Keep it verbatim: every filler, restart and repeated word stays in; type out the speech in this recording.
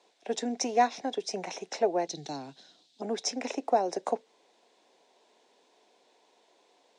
Rydw i'n deall nad wyt ti'n gallu clywed yn dda, ond wyt ti'n gallu gweld y cwp...